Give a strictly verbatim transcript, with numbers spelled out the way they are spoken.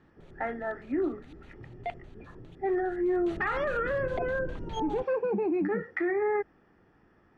I love you. I love you. I love you. Good girl.